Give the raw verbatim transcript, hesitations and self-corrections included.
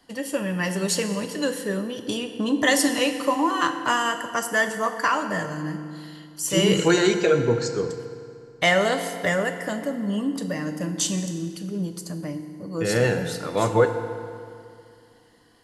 do filme, mas eu gostei muito do filme e me impressionei com a, a capacidade vocal dela, né? Sim, foi Você, aí que ela me conquistou. ela, ela canta muito bem, ela tem um timbre muito bonito também. Eu gostei É, a bastante. voz,